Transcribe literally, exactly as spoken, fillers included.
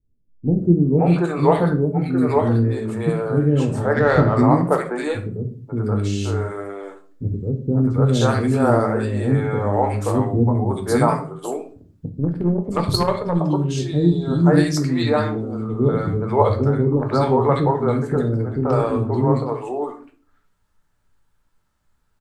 ممكن الواحد ممكن الواحد ممكن الواحد ممكن الواحد ي- ي- ي- يشوف يشوف حاجة حاجة ألعاب ألعاب فردية، فردية ما تبقاش ما تبقاش آه، ما تبقاش ما يعني تبقاش فيها يعني أي فيها أي عنف أو عنف مجهود أو زيادة عن مجهود زيادة اللزوم. عن اللزوم. وفي نفس الوقت في ما نفس الوقت تاخدش ما تاخدش حيز كبير يعني حيز كبير يعني من من الوقت، من لأن زي الوقت، ما بقول لك زي ما برضه بقول لك فكرة برضه إن هي أنت فكرة إن أنت طول الوقت طول الوقت مشغول. مشغول.